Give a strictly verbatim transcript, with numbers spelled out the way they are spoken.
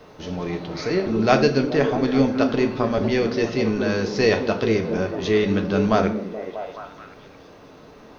الجمهورية التونسية. العدد نتاعهم اليوم تقريبا فما مئة وثلاثين سائح تقريبا جايين من الدنمارك